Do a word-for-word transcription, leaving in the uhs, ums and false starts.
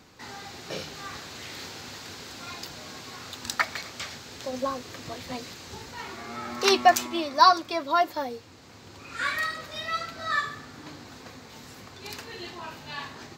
ও লালকে ভয় পাই, এই পাখিটি লালকে ভয় পাই।